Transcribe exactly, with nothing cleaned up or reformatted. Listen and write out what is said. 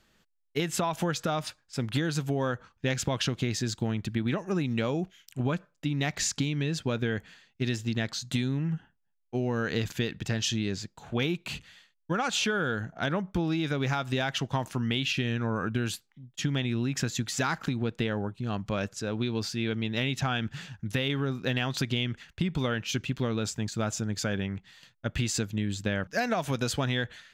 id Software stuff, some Gears of War. The Xbox Showcase is going to be, we don't really know what the next game is, whether it is the next Doom or if it potentially is Quake. We're not sure. I don't believe that we have the actual confirmation, or there's too many leaks as to exactly what they are working on, but uh, we will see. I mean, anytime they announce a game, people are interested, people are listening. So that's an exciting a piece of news there. End off with this one here.